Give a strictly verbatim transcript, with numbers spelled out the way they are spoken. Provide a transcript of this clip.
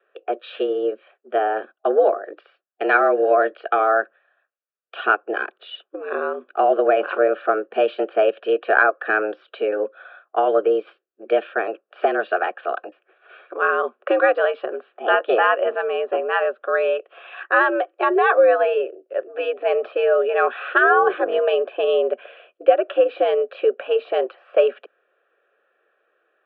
achieve the awards. And our awards are top-notch. Wow. All the way wow. through, from patient safety to outcomes to all of these different centers of excellence. Wow. Congratulations. Thank that, you. That is amazing. That is great. Um, and that really leads into, you know, how have you maintained dedication to patient safety?